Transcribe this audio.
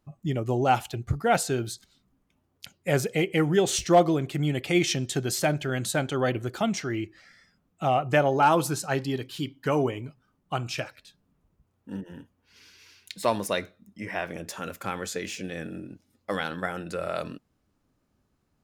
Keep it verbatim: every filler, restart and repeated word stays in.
you know, the left and progressives as a, a real struggle in communication to the center and center right of the country uh, that allows this idea to keep going unchecked. Mm-hmm. It's almost like you're having a ton of conversation in around around um,